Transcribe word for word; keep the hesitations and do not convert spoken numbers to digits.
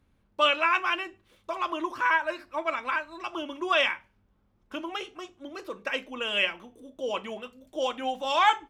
เปิดร้านมาเนี่ยต้องรับมือลูกค้าแล้วเขามาหลังร้านต้องรับมือมึงด้วยอ่ะคือมึงไม่ไม่มึงไม่สนใจกูเลยอ่ะกูโกรธอยู่กูโกรธอยู่ฟอน